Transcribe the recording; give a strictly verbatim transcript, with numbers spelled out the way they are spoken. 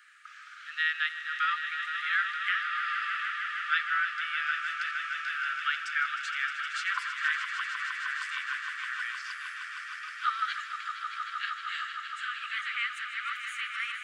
And then I, about a week later, yeah, I won the, uh, the, the, the, the, the Light Town Championships at Franklin University with Chris. Oh, so you guys are handsome. You're both the same height.